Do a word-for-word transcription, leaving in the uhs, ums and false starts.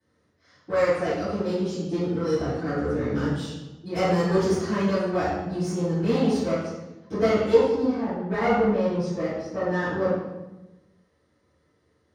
Where it's like, okay, maybe she didn't really like Harper very much, and Yeah. then which is kind of what you see in the manuscript, but then if he had read the manuscript, then that would